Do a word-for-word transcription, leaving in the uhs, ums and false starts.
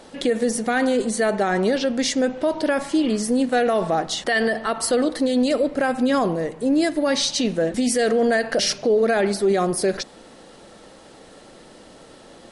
Takie wyzwanie i zadanie, żebyśmy potrafili zniwelować ten absolutnie nieuprawniony i niewłaściwy wizerunek szkół realizujących